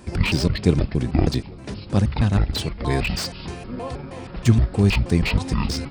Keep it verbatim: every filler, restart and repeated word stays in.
Desobter maturidade para encarar surpresas de uma coisa tenho certeza.